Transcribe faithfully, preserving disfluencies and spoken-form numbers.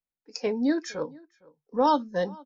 became neutral rather than